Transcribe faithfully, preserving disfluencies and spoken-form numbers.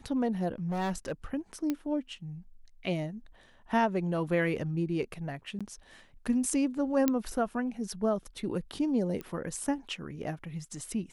gentleman had amassed a princely fortune, and, having no very immediate connections, conceived the whim of suffering his wealth to accumulate for a century after his decease.